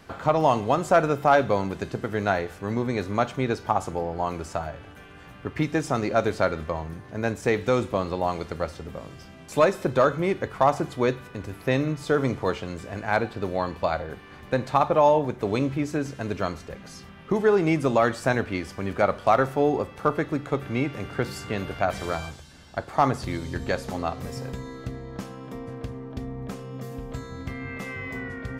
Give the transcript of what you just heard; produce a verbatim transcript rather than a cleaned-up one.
Cut along one side of the thigh bone with the tip of your knife, removing as much meat as possible along the side. Repeat this on the other side of the bone, and then save those bones along with the rest of the bones. Slice the dark meat across its width into thin serving portions and add it to the warm platter. Then top it all with the wing pieces and the drumsticks. Who really needs a large centerpiece when you've got a platter full of perfectly cooked meat and crisp skin to pass around? I promise you, your guests will not miss it.